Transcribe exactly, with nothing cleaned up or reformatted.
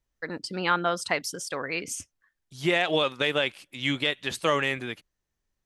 important to me on those types of stories. Yeah, well, they like you get just thrown into the